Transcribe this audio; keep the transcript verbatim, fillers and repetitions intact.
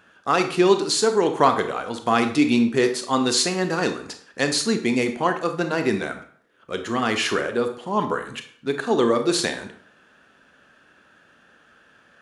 I killed several crocodiles by digging pits on the sand island and sleeping a part of the night in them. A dry shred of palm branch, the color of the sand,